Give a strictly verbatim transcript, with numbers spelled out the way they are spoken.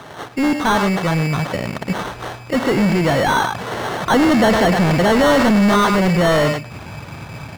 いいパーでじゃありません。It's easy, yeah. I did that second, but I realized I'm not gonna get